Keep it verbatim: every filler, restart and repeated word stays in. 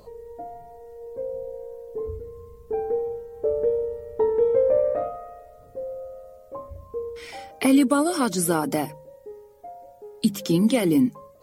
Əlibalı Hacızadə, İtkin gəlin,